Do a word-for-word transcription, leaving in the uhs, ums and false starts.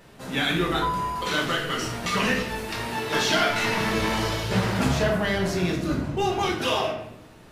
Yeah, and you're about their breakfast. Got it? Yes, chef! Chef Ramsay is doing... Oh my God!